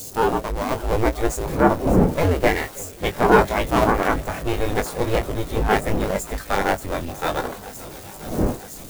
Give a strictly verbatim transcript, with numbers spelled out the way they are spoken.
وعضو مجلس الرأس البنات لتراجع فورا عن تحديد المسؤولية لجهاز الاستخبارات والمخابرات.